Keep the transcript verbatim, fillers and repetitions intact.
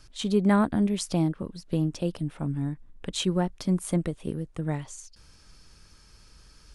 She did not understand what was being taken from her, but she wept in sympathy with the rest.